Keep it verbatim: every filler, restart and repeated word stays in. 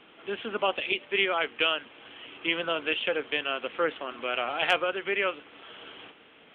This is about the eighth video I've done, even though this should have been uh, the first one, but uh, I have other videos